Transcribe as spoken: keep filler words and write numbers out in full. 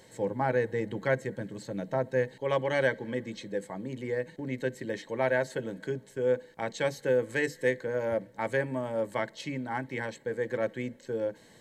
formare, de educație pentru sănătate, colaborarea cu medicii de familie, unitățile școlare, astfel încât această veste că avem vaccin anti-H P V gratuit